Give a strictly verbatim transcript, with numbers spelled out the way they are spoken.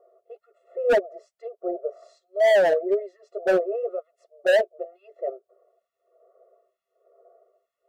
He could feel distinctly the slow, irresistible heave of its bulk beneath him.